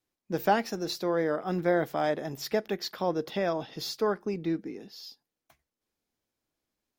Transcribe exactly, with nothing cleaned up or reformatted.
The facts of the story are unverified and skeptics call the tale historically dubious.